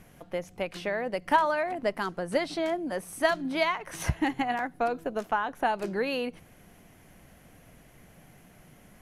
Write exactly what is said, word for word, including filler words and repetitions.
This picture, the color, the composition, the subjects, and our folks at the Fox have agreed